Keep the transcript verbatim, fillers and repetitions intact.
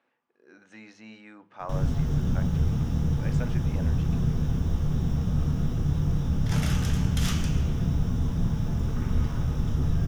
The Z U policy is affecting essentially the energy community.